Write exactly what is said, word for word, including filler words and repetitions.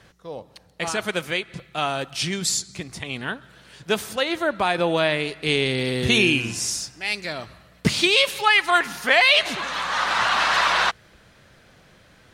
Cool. Except uh, for the vape uh, juice container. The flavor, by the way, is... Peas. Mango. Pea-flavored vape?